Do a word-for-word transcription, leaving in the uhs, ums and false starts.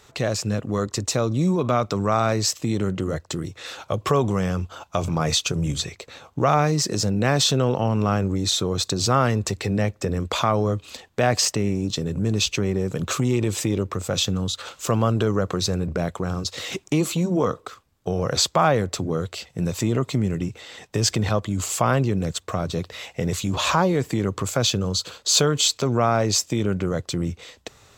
Podcast Network to tell you about the Rise Theater Directory, a program of Maestra Music. Rise is a national online resource designed to connect and empower backstage and administrative and creative theater professionals from underrepresented backgrounds. If you work or aspire to work in the theater community, this can help you find your next project. And if you hire theater professionals, search the Rise Theater Directory